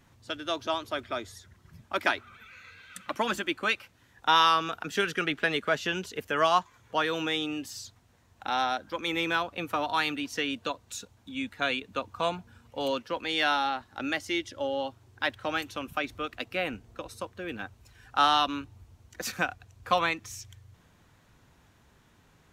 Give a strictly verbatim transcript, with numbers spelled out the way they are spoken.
so the dogs aren't so close. Okay, I promise it'll be quick. Um, I'm sure there's going to be plenty of questions. If there are, by all means, uh, drop me an email, info at i m d t dot u k dot com, or drop me a, a message or add comments on Facebook. Again, got to stop doing that. Um, comments.